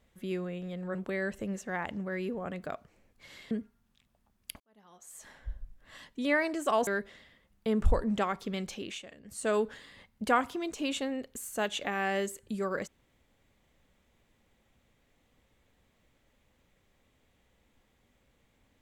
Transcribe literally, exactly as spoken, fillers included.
viewing and where things are at and where you want to go. What else? The year-end is also important documentation. So documentation such as your